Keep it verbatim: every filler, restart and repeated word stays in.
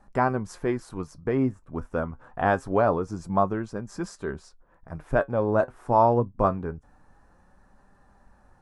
Ganem's face was bathed with them, as well as his mother's and sister's, and Fetnah let fall abundant.